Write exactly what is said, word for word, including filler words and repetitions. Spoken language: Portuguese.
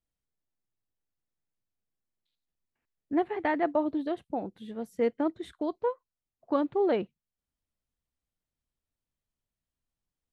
Na verdade, aborda os dois pontos. Você tanto escuta quanto lê.